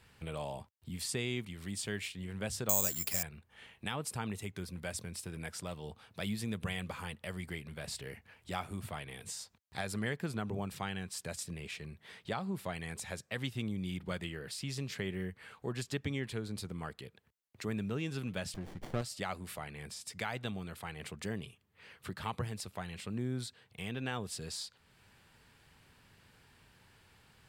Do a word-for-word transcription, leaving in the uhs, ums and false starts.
it all. You've saved, you've researched, and you've invested all that you can. Now it's time to take those investments to the next level by using the brand behind every great investor, Yahoo Finance. As America's number one finance destination, Yahoo Finance has everything you need, whether you're a seasoned trader or just dipping your toes into the market. Join the millions of investors who trust Yahoo Finance to guide them on their financial journey. For comprehensive financial news and analysis,